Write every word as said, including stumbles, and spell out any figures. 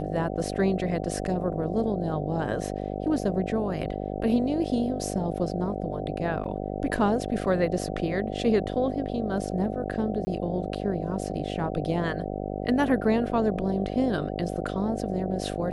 that the stranger had discovered where little Nell was, he was overjoyed, but he knew he himself was not the one to go, because before they disappeared, she had told him he must never come to the old curiosity shop again, and that her grandfather blamed him as the cause of their misfortune.